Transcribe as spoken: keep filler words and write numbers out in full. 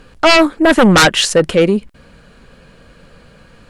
"Oh, nothing much," said Katy.